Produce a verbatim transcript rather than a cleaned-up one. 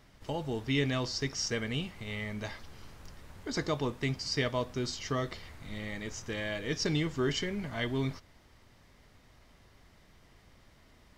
Volvo V N L six seventy, and there's a couple of things to say about this truck, and it's that it's a new version. I will include